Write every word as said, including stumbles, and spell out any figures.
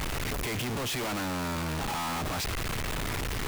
qué equipos iban a, a pasar.